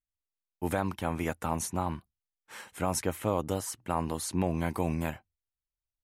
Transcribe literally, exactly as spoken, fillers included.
Och vem kan veta hans namn? För han ska födas bland oss många gånger.